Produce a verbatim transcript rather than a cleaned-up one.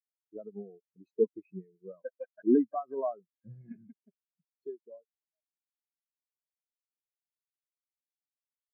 He had them all, and he's still fishing here as well. Leave Baz alone. Cheers, guys.